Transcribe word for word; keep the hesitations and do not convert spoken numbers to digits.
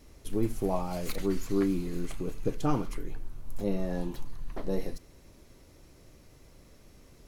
We fly every three years with pictometry, and they had